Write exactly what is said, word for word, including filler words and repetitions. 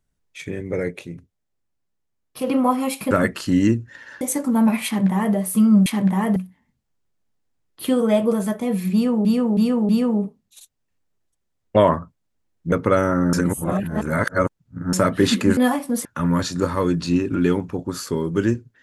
Deixa eu lembrar aqui. Que ele morre, acho que não Daqui. sei se é com uma machadada, assim, machadada, que o Legolas até viu, viu, viu, viu. Ó, dá pra desenrolar, já, cara. Começar a pesquisar Não, não sei. a morte do Howdy, ler um pouco sobre.